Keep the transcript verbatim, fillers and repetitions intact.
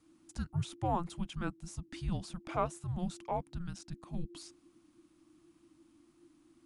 instant response which met this appeal surpassed the most optimistic hopes.